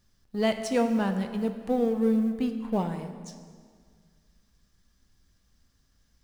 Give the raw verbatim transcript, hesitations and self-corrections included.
Let your manner in a ballroom be quiet.